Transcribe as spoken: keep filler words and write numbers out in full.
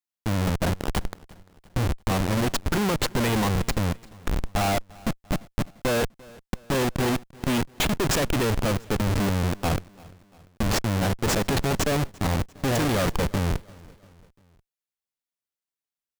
Um, and it's pretty much the name on the tin. Uh, the, the, the, the chief executive of the museum, uh, I guess I just won't say, um, it's in the article.